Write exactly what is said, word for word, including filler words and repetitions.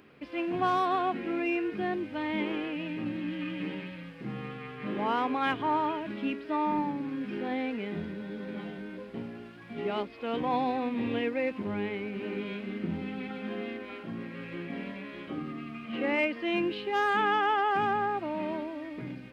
Chasing love dreams in vain, while my heart keeps on singing just a lonely refrain. Chasing shadows